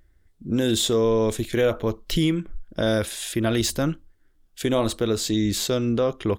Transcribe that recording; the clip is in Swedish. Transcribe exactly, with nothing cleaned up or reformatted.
Nu så fick vi reda på team, eh, finalisten. Finalen spelas i söndag klockan